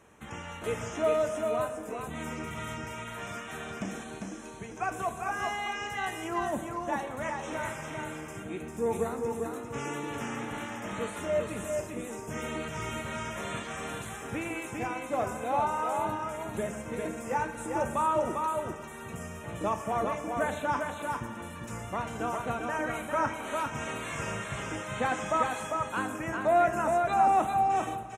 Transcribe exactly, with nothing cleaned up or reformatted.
It shows what we got to find a new direction. It programs to save his we can turn Vespasian's to bow, suffering pressure from North America. Casper and Billboard must go.